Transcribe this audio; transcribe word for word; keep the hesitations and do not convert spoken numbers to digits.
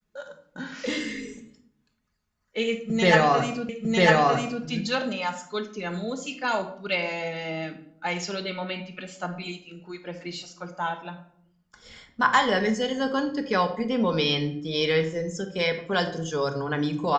E nella Però, vita di, tu- nella però, vita di tutti i giorni ascolti la musica oppure hai solo dei momenti prestabiliti in cui preferisci ascoltarla? ma allora mi sono resa conto che ho più dei momenti, nel senso che proprio l'altro giorno un amico